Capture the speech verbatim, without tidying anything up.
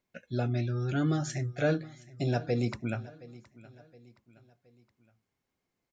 La melodrama central en la película.